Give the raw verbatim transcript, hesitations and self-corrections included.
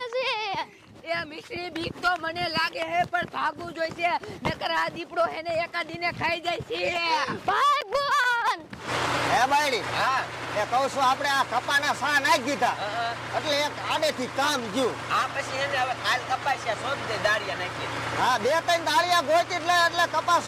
એ મિશ્રી બીક તો મને લાગે હે પણ ભાગવું જોઈશે નકર આ દીપડો હેને એકાદીને ખાઈ જાય છે ભાઈ બોન હે બાયડી હા એ કહું છું આપણે આ કપાના સા નાખી દીધા એટલે એક આડેથી કામ ગયું આ પછી એને હવે કાલ કપાસ્યા શોધ દે દાળિયા નાખી હા બે ત્રણ દાળિયા ગોતી એટલે એટલે કપાસ